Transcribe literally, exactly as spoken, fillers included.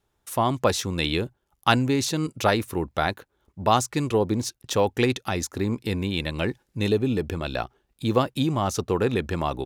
farm പശു നെയ്യ്, Anveshan dry fruit pack, Baskin Robbins chocolate ice cream എന്നീ ഇനങ്ങൾ നിലവിൽ ലഭ്യമല്ല, ഇവ ഈ മാസത്തോടെ ലഭ്യമാകും